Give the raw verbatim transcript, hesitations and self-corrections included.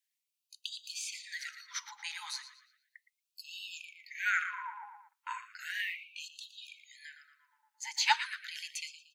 Киньте силу на верхушку березы. Ага, зачем она прилетела?